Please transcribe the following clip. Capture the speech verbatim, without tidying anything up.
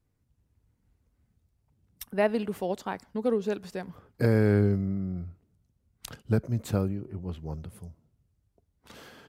Hvad vil du foretrække? Nu kan du selv bestemme. Um, let me tell you, it was wonderful.